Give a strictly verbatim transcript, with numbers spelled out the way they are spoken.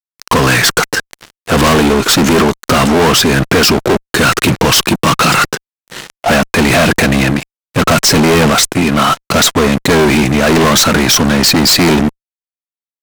koleiskat ja valjuiksi viruttaa vuosien pesukukkeatkin poskipakarat, ajatteli Härkäniemi ja katseli Eeva-Stiinaa kasvojen köyhiin ja ilonsa riisuneisiin silmiin.